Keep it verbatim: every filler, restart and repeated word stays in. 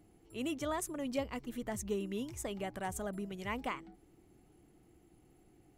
Ini jelas menunjang aktivitas gaming sehingga terasa lebih menyenangkan.